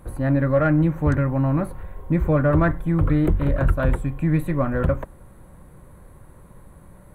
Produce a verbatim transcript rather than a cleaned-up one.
यहाँनिर गएर new folder बनाउनुस् new फोल्डरमा क्युबेएसआई QBasic भनेर एउटा